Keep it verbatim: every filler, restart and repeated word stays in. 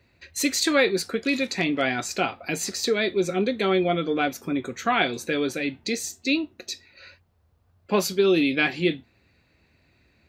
six two eight was quickly detained by our staff. As six two eight was undergoing one of the lab's clinical trials, there was a distinct possibility that he had